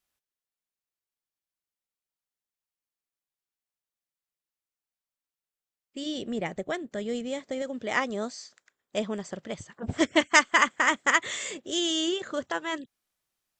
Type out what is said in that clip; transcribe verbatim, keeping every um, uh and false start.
Sí, mira, te cuento, yo hoy día estoy de cumpleaños, es una sorpresa. Y justamente